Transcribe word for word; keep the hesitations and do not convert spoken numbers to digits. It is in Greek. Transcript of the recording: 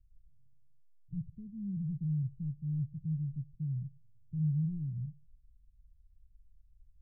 Αυτό δημιουργεί την ομορφιά του ήχου των διδυτιών, των γρύλων.